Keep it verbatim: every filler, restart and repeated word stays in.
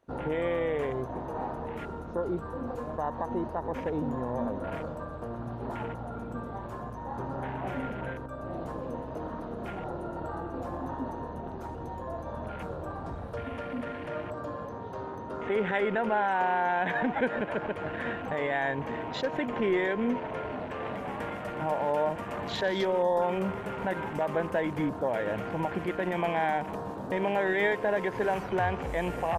Okay. So, ipapakita ko sa inyo. Say hi naman! Ayan. Siya si Kim. Oo. Siya yung nagbabantay dito. Ayan. So, makikita niyo mga may mga rare talaga silang plants and